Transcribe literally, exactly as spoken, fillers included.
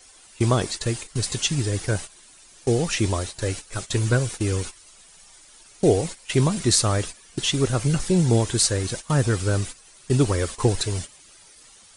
She might take Mister Cheesacre, or she might take Captain Bellfield, or she might decide that she would have nothing more to say to either of them in the way of courting.